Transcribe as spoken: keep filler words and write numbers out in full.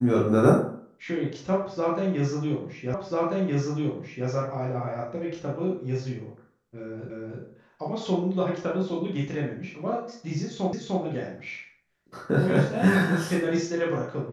Bilmiyorum neden. Şöyle kitap zaten yazılıyormuş. Kitap zaten yazılıyormuş. Yazar hala hayatta ve kitabı yazıyor. Ee, ama sonunu daha kitabın sonunu getirememiş. Ama dizi son, dizi sonu gelmiş. O yüzden senaristlere bırakılmış.